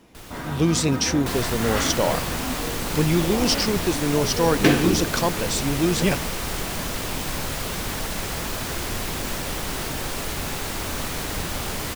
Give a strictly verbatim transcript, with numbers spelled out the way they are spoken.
losing truth as the North Star. When you lose truth as the North Star, you lose a compass. You lose. Yeah.